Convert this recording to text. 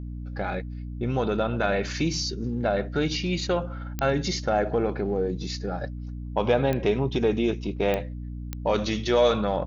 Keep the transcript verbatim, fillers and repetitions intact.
in modo da andare fisso, andare preciso a registrare quello che vuoi registrare. Ovviamente è inutile dirti che oggigiorno